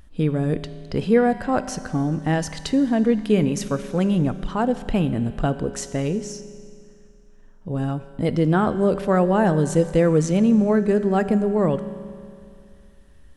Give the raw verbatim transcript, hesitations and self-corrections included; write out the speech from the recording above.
He wrote, "To hear a coxcomb ask two hundred guineas for flinging a pot of paint in the public's face." Well, it did not look for a while as if there was any more good luck in the world.